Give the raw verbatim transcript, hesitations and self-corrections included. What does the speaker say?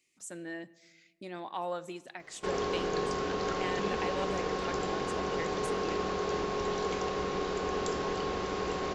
and the, you know, all of these extra things. And I love that you're talking about self-care.